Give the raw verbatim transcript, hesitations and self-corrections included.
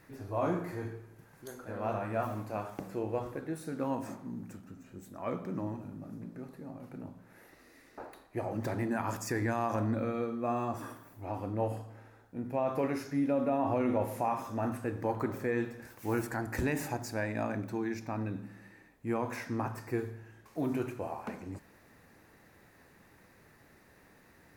Wolke. Der war da ja am Tag so was bei Düsseldorf, das ist ein Alpener, ein gebürtiger Alpener. Ja, und dann in den achtziger Jahren äh, war, waren noch ein paar tolle Spieler da, Holger Fach, Manfred Bockenfeld, Wolfgang Kleff hat zwei Jahre im Tor gestanden, Jörg Schmatke und das war eigentlich